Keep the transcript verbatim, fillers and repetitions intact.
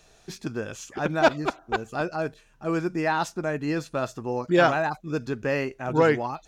used to this. I'm not used to this. I, I I was at the Aspen Ideas Festival yeah. right after the debate. I was right. just watching